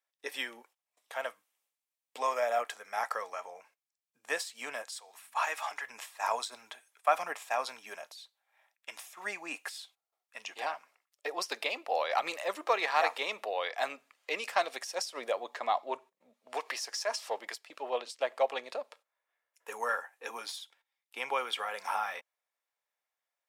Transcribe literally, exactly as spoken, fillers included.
If you kind of blow that out to the macro level, this unit sold five hundred thousand units in three weeks in Japan. Yeah, it was the Game Boy. I mean, everybody had yeah. a Game Boy, and any kind of accessory that would come out would would be successful because people were just like gobbling it up. They were. It was Game Boy was riding high.